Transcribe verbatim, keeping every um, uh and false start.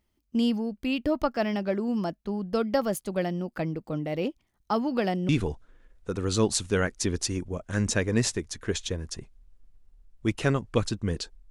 ನೀವು ಪೀಠೋಪಕರಣಗಳು ಮತ್ತು ದೊಡ್ಡ ವಸ್ತುಗಳನ್ನು ಕಂಡುಕೊಂಡರೆ, ಅವುಗಳನ್ನು evil, that the results of their activity were antagonistic to Christianity. We cannot but admit